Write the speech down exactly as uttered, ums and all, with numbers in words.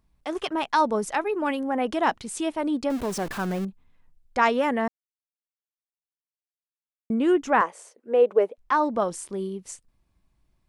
I look at my elbows every morning when I get up to see if any dimples are coming. Diana. New dress made with elbow sleeves.